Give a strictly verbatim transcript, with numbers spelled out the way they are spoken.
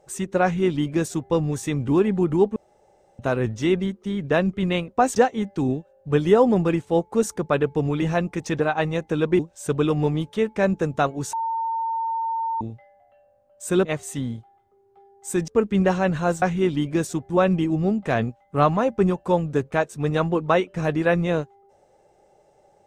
Aksi terakhir Liga Super musim dua ribu dua puluh antara J B T dan Penang. Pasca itu, beliau memberi fokus kepada pemulihan kecederaannya terlebih sebelum memikirkan tentang usaha selepas F C. Sejak perpindahan Hazahir Liga Super diumumkan, ramai penyokong The Cats menyambut baik kehadirannya.